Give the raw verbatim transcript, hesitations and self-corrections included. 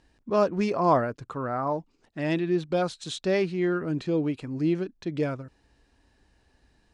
But we are at the corral, and it is best to stay here until we can leave it together.